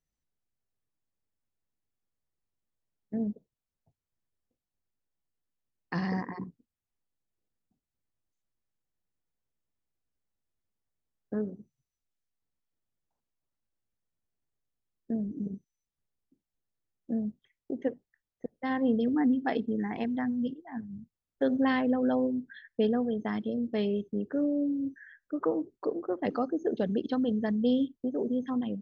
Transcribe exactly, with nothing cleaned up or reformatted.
Ừ. À, à. Ừ. Ừ. Ừ. Ừ. Thì thực thực ra thì nếu mà như vậy thì là em đang nghĩ là tương lai lâu lâu về lâu về dài thì em về thì cứ cứ cũng cũng cứ phải có cái sự chuẩn bị cho mình dần đi, ví dụ như sau này